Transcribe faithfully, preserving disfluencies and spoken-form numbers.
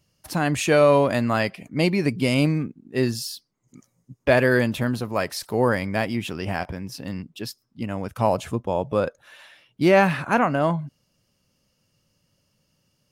time show, and like maybe the game is better in terms of like scoring. That usually happens in just, you know, with college football. But yeah, I don't know.